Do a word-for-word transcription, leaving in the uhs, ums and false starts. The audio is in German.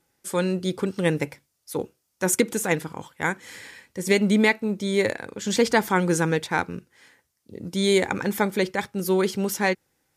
von die Kunden rennen weg. So, das gibt es einfach auch, ja. Das werden die merken, die schon schlechte Erfahrungen gesammelt haben, die am Anfang vielleicht dachten so, ich muss halt